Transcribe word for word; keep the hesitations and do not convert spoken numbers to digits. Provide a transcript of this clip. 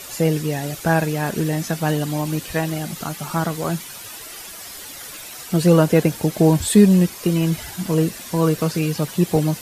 selviää ja pärjää yleensä. Välillä mulla on migreenejä, mutta aika harvoin. No silloin tietenkin kun synnytti, niin oli, oli tosi iso kipu, mutta